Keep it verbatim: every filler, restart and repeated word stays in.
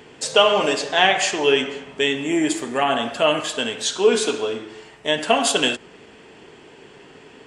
Stone is actually being used for grinding tungsten exclusively, and tungsten is